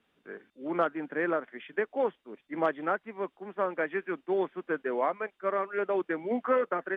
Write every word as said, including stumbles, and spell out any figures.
Una dintre ele ar fi și de costuri. Imaginați-vă cum să angajez eu două sute de oameni cărora nu le dau de muncă, dar trebuie